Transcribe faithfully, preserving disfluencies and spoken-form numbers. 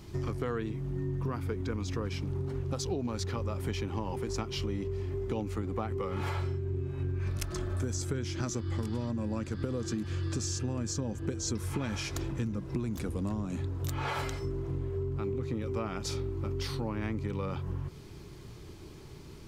A very graphic demonstration. That's almost cut that fish in half. It's actually gone through the backbone. This fish has a piranha-like ability to slice off bits of flesh in the blink of an eye. And looking at that, that triangular